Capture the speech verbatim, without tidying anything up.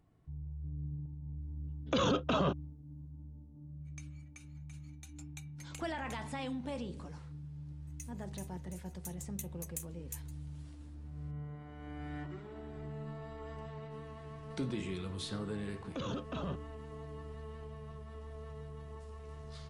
Quella ragazza è un pericolo. Ma d'altra parte le hai fatto fare sempre quello che voleva. Tu dici che la possiamo tenere qui?